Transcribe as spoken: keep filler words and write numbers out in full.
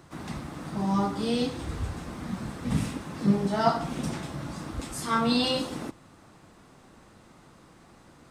더하기 분자 삼이